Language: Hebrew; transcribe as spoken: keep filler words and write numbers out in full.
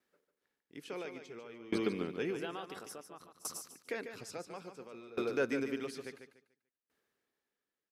אי אפשר להגיד שלא היו הזדמנויות. היו. זה אמרתי, חסרת מחץ. כן, חסרת מחץ, אבל אתה יודע, דין דוד לא שיחק.